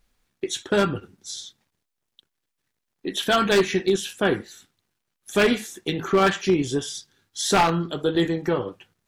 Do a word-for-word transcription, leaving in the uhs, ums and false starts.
its permanence. Its foundation is faith. Faith in Christ Jesus, Son of the living God.